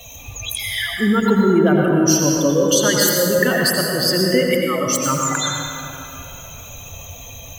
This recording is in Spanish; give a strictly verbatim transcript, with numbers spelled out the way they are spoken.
Una comunidad ruso-ortodoxa histórica está presente en Aosta.